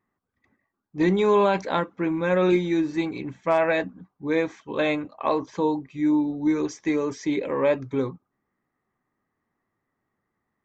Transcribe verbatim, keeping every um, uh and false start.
The new lights are primarily using infrared wavelength, although you will still see a red glow.